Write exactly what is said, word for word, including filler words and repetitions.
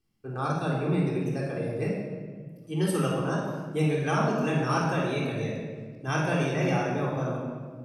நாற்காலியும் எங்கள் வீட்டில் கிடையாது. இன்னும் சொல்லப்போனால் எங்கள் கிராமத்தில் நாற்காலியே கிடையாது. நாற்காலியில் யாருமே உட்கார